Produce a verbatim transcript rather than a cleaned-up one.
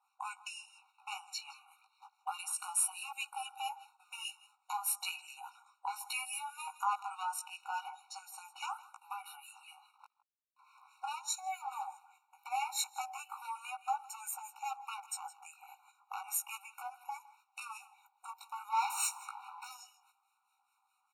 और D Belgium. और इसका सही विकल्प है बी ऑस्ट्रेलिया। ऑस्ट्रेलिया में आप्रवास के कारण जनसंख्या बढ़ रही है। प्रश्न नौ, गैस अधिक होने पर जनसंख्या बढ़ जाती है और इसके विकल्प है ए उत्प्रवास, बी